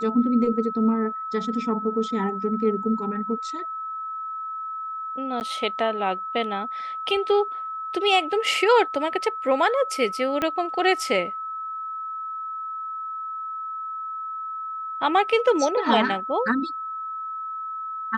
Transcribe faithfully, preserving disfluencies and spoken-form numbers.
যখন তুমি দেখবে যে তোমার যার সাথে সম্পর্ক সে আরেকজনকে এরকম কমেন্ট করছে? না, সেটা লাগবে না। কিন্তু তুমি একদম শিওর তোমার কাছে প্রমাণ আছে যে ওরকম করেছে? আমার কিন্তু মনে আচ্ছা, হয় না গো। আমি